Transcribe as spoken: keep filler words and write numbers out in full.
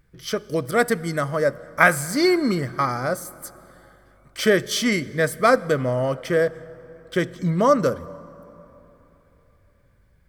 چه قدرت بی‌نهایت عظیمی هست که چی؟ نسبت به ما که که ایمان داریم.